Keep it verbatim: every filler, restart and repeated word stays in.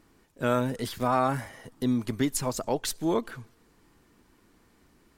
Äh, ich war im Gebetshaus Augsburg